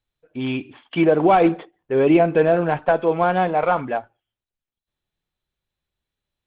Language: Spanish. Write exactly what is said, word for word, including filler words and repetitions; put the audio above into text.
y Killer White deberían tener una estatua humana en la Rambla.